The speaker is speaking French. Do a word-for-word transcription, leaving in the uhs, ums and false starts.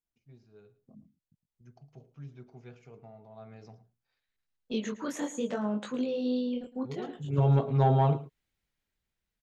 Plus, euh, du coup, pour plus de couverture dans, dans la maison. Et du coup, ça, c'est dans tous les routeurs? Ouais, norma- normal.